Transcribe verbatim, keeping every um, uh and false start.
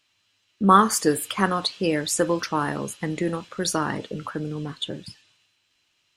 Masters cannot hear civil trials and do not preside in criminal matters.